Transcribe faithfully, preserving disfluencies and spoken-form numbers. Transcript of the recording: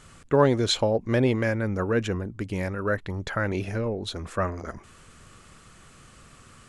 During this halt, many men in the regiment began erecting tiny hills in front of them.